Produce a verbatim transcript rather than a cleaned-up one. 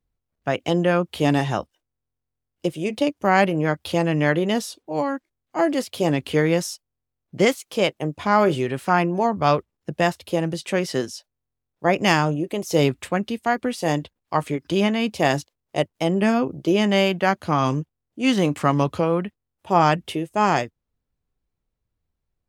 by Endo Canna Health. If you take pride in your canna nerdiness or are just canna curious, this kit empowers you to find more about the best cannabis choices. Right now, you can save twenty-five percent off your D N A test at endo D N A dot com using promo code P O D twenty-five.